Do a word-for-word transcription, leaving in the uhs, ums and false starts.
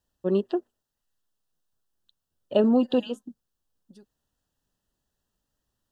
bonito. Es muy turístico. Yo